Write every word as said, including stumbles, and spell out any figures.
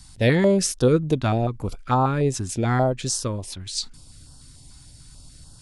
There stood the dog with eyes as large as saucers.